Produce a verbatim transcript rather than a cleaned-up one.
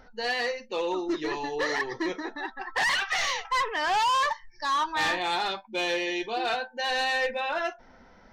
để tu dù nữa con mà happy birthday birthday